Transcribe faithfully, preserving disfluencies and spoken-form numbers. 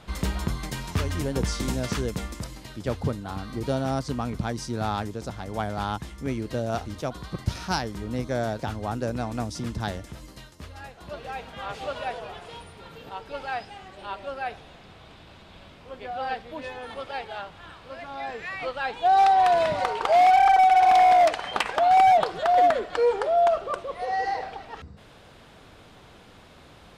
所以艺人的期呢是比较困难，有的呢是忙于拍戏啦，有的是海外啦，因为有的比较不太有那个敢玩的那种那种心态。各自爱啊，各自爱啊，各自爱啊，各自爱，各自爱，不行，各自爱啊，各自爱，各自爱。